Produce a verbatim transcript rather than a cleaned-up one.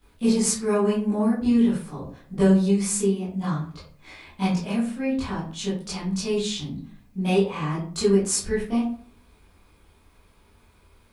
It is growing more beautiful, though you see it not, and every touch of temptation may add to its perfection.